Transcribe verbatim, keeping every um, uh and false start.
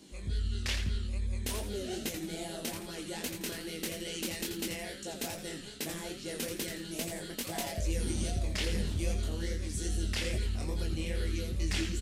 A millionaire, I'm a young money millionaire, tougher than Nigerian hair. My criteria compare your career, this isn't fair. I'm a venereal disease.